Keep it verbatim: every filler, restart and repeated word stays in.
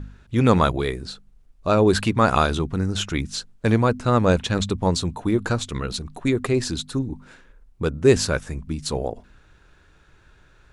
You know my ways. I always keep my eyes open in the streets, and in my time I have chanced upon some queer customers and queer cases too. But this, I think, beats all.